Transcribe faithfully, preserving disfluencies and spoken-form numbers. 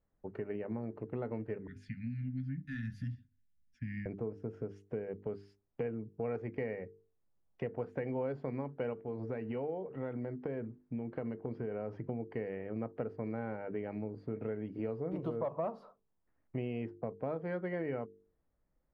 o que le llaman, creo que la confirmación o algo así. Eh, sí, sí, Entonces, este, pues, el, por así que, que pues tengo eso, ¿no? Pero pues, o sea, yo realmente nunca me he considerado así como que una persona, digamos, religiosa. ¿Y O tus sea, papás? mis papás, fíjate que mi papá